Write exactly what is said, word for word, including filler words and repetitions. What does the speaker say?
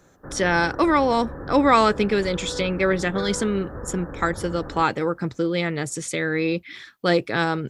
uh, overall overall, I think it was interesting. There was definitely some some parts of the plot that were completely unnecessary, like, um,